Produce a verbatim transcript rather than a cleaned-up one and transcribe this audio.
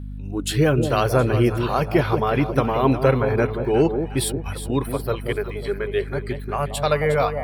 مجھے اندازہ نہیں تھا کہ ہماری تمام تر محنت کو اس بھرپور فصل کے نتیجے میں دیکھنا کتنا اچھا لگے گا۔